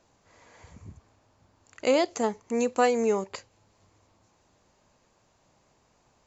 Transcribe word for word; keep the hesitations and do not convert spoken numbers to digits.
это не поймет